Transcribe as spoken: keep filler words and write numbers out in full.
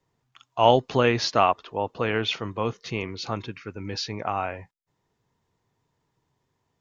All play stopped while players from both teams hunted for the missing eye.